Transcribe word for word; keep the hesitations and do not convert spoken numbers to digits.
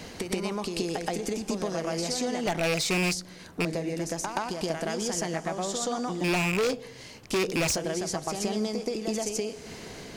tenemos que hay tres tipos de radiaciones, las radiaciones ultravioletas A, que atraviesan la capa de ozono, las B, que las atraviesa parcialmente, y la C,